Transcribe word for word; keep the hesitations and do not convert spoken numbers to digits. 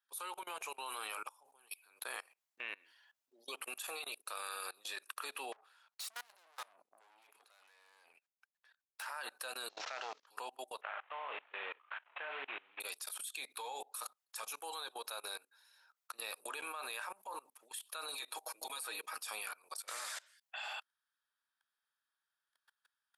설구명 정도는 연락하고는 있는데 음. 우리가 동창이니까 이제 그래도 친한 사람 모임보다는 다 일단은 의사를 물어보고 나서 이제 같이 하는 게 의미가 있잖아. 솔직히 너 각 자주 보는 애보다는 그냥 오랜만에 한 번 보고 싶다는 게 더 궁금해서 이게 반창이 하는 거잖아.